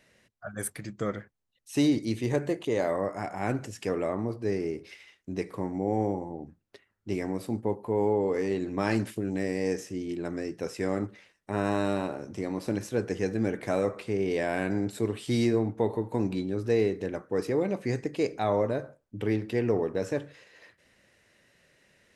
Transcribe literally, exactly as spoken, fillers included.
al escritor. Sí, y fíjate que a- a- antes que hablábamos de, de cómo, digamos, un poco el mindfulness y la meditación, ah, digamos, son estrategias de mercado que han surgido un poco con guiños de, de la poesía. Bueno, fíjate que ahora Rilke lo vuelve a hacer.